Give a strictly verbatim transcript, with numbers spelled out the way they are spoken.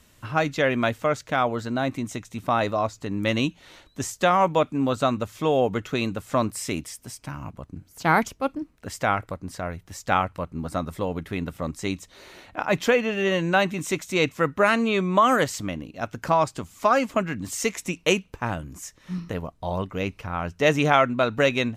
Hi Jerry, my first car was a nineteen sixty-five Austin Mini. The star button was on the floor between the front seats. The star button. Start button? The start button, sorry. The start button was on the floor between the front seats. I traded it in nineteen sixty-eight for a brand new Morris Mini at the cost of five hundred sixty-eight pounds. Mm. They were all great cars. Desi Howard and Balbriggan.